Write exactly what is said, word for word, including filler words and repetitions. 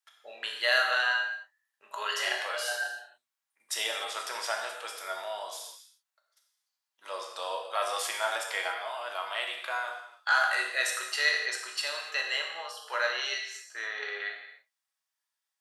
humillada, goleada. Sí, pues, sí, en los últimos años pues tenemos los do, las dos finales que ganó el América. Ah, escuché, escuché un tenemos por ahí, este...